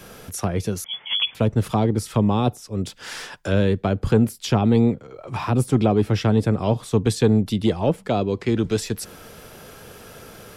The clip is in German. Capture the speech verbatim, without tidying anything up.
zeigt. Das ist vielleicht eine Frage des Formats. Und äh, bei Prince Charming hattest du, glaube ich, wahrscheinlich dann auch so ein bisschen die, die Aufgabe, okay, du bist jetzt